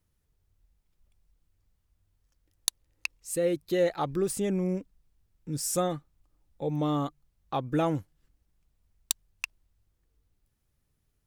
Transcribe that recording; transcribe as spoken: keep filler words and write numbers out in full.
Sai kɛ a bloosienu nsã ɔma a blanc.